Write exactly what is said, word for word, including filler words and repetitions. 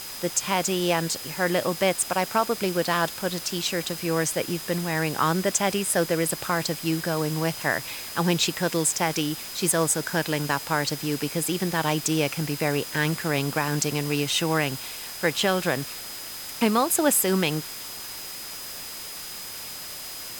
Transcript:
the teddy and her little bits, but I probably would add, put a t-shirt of yours that you've been wearing on the teddy, so there is a part of you going with her. And when she cuddles Teddy, she's also cuddling that part of you, because even that idea can be very anchoring, grounding and reassuring for children. I'm also assuming